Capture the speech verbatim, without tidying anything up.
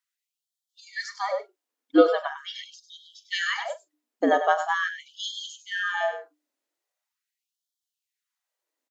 Los demás se la pasan